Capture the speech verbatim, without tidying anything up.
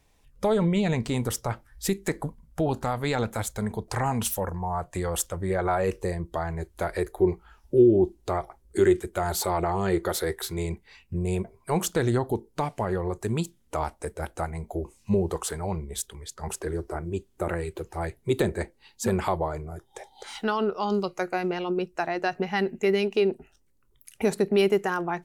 Toi on mielenkiintoista. Sitten kun puhutaan vielä tästä niin kuin transformaatiosta vielä eteenpäin, että, että kun uutta yritetään saada aikaiseksi, niin, niin onko teillä joku tapa, jolla te mittaatte tätä niin kuin muutoksen onnistumista? Onko teillä jotain mittareita tai miten te sen havainnoitte? No on, on totta kai meillä on mittareita. Että mehän tietenkin, jos nyt mietitään vaikka